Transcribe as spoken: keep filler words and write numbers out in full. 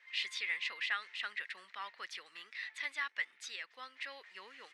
十七人受伤，伤者中包括九名参加本届光州游泳